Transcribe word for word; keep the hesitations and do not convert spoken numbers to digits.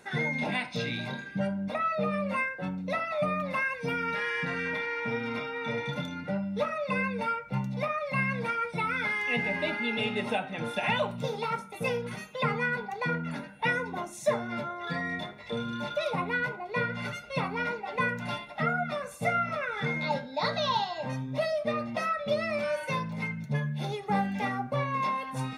Catchy. La la la, la la la la. La la la, la la la la. And to think he made this up himself. He loves to sing la la la la Elmo song. La la la la, la la la la Elmo song. I love it. He wrote the music. He wrote the words.